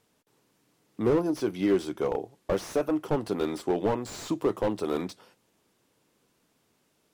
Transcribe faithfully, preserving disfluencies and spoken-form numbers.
Millions of years ago, our seven continents were one supercontinent